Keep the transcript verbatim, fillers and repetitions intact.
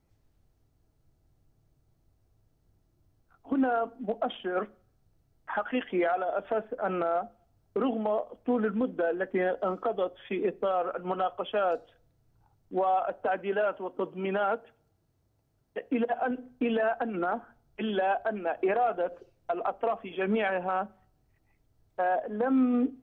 هنا مؤشر حقيقي على أساس أن رغم طول المدة التي انقضت في إطار المناقشات والتعديلات والتضمينات إلى أن إلى أن إلا أن إرادة الأطراف جميعها لم